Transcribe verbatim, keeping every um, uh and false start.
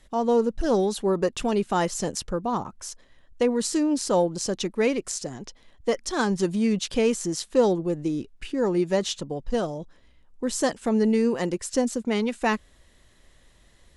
Although the pills were but twenty-five cents per box, they were soon sold to such a great extent that tons of huge cases filled with the purely vegetable pill were sent from the new and extensive manufacturing